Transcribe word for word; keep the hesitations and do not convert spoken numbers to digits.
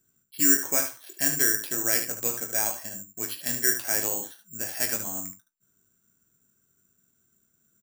He requests Ender to write a book about him, which Ender titles The Hegemon.